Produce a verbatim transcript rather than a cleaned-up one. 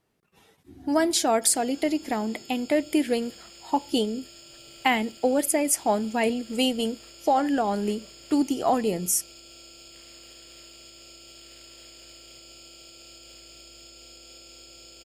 One short solitary crown entered the ring hawking an oversized horn while waving forlornly to the audience.